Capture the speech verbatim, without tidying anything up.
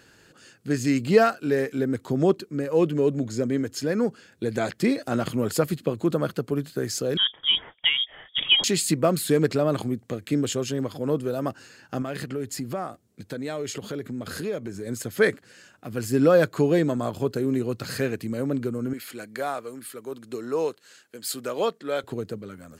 וזה הגיע למקומות מאוד מאוד מוגזמים אצלנו. לדעתי, אנחנו על סף התפרקות המערכת הפוליטית הישראלית. יש סיבה מסוימת למה אנחנו מתפרקים בשלוש שנים האחרונות, ולמה המערכת לא יציבה. נתניהו יש לו חלק מכריע בזה, אין ספק. אבל זה לא היה קורה אם המערכות היו נראות אחרת. אם היו מנגנוני מפלגה, והיו מפלגות גדולות ומסודרות, לא היה קורה את הבלגן הזה.